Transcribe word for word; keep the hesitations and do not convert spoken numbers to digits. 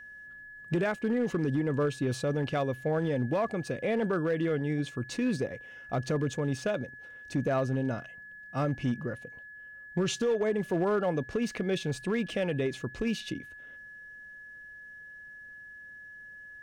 Good afternoon from the University of Southern California, and welcome to Annenberg Radio News for Tuesday, October twenty-seventh, two thousand nine. I'm Pete Griffin. We're still waiting for word on the Police Commission's three candidates for police chief.